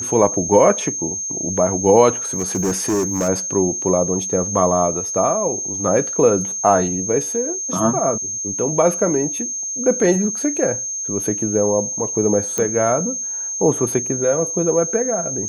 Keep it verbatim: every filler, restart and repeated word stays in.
for lá pro Gótico, o bairro Gótico, se você descer mais pro, pro lado onde tem as baladas, tal, os nightclubs, aí vai ser Ah, agitado. Então, basicamente, depende do que você quer. Se você quiser uma, uma coisa mais sossegada, ou se você quiser uma coisa mais pegada.